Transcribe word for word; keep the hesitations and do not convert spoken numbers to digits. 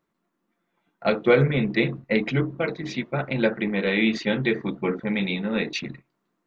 Actualmente, el club participa en la Primera División de fútbol femenino de Chile.